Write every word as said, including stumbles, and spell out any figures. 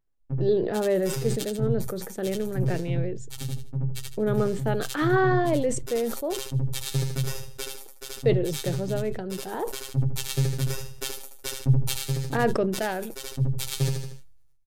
L- A ver, es que estoy pensando en las cosas que salían en Blancanieves. Una manzana. ¡Ah! El espejo. Pero el espejo sabe cantar. Ah, contar.